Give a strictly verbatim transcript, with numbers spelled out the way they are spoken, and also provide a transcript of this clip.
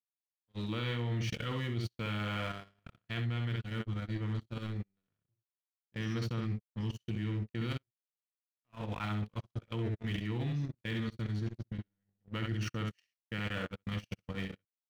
والله هو مش أوي بس آه، أحيانًا باعمل حاجات غريبة مثلًا زي مثلًا في نُص اليوم كده أو على متأخر أوي من اليوم تلاقيني مثلًا نزلت باجري شوية في الشارع باتمشى شوية.